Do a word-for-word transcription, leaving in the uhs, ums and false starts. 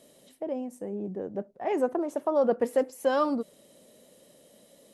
diferença aí. Da, da, é exatamente, você falou, da percepção do